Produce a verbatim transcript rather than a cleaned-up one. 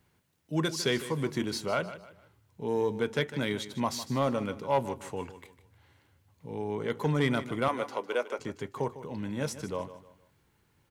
Ordet Seifa betyder svärd och betecknar just massmördandet av vårt folk. Och jag kommer innan programmet ha berättat lite kort om min gäst idag.